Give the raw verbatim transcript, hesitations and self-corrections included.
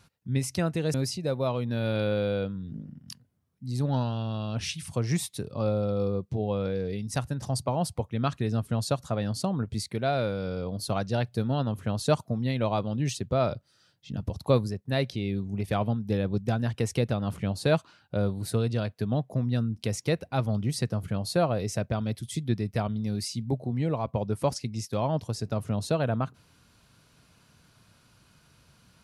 Mais ce qui est intéressant aussi d'avoir une, euh, disons un chiffre juste euh, pour euh, une certaine transparence pour que les marques et les influenceurs travaillent ensemble, puisque là, euh, on saura directement un influenceur combien il aura vendu. Je sais pas, j'ai n'importe quoi, vous êtes Nike et vous voulez faire vendre de, votre dernière casquette à un influenceur, euh, vous saurez directement combien de casquettes a vendu cet influenceur et ça permet tout de suite de déterminer aussi beaucoup mieux le rapport de force qui existera entre cet influenceur et la marque.